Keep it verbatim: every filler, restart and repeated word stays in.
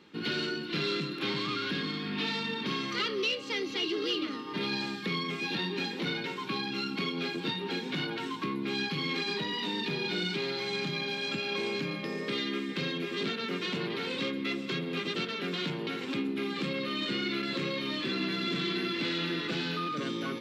Amin Sansayuina.